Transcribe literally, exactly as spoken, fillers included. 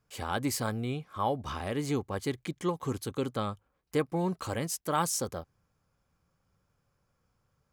ह्या दिसांनी हांव भायर जेवपाचेर कितलो खर्च करतां तें पळोवन खरेंच त्रास जाता.